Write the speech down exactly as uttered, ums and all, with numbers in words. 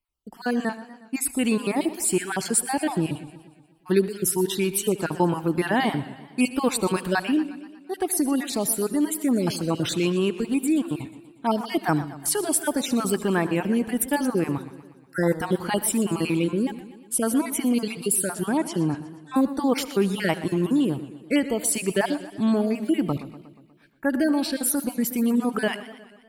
буквально искореняет все наши старания. В любом случае, те, кого мы выбираем, и то, что мы творим, это всего лишь особенности нашего мышления и поведения. А в этом все достаточно закономерно и предсказуемо. Поэтому, хотим мы или нет, сознательно или бессознательно, но то, что я имею, это всегда мой выбор. Когда наши особенности немного